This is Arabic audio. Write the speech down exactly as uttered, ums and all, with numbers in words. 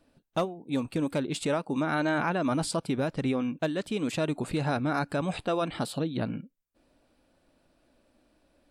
أو يمكنك الاشتراك معنا على منصة باتريون التي نشارك فيها معك محتوى حصريا.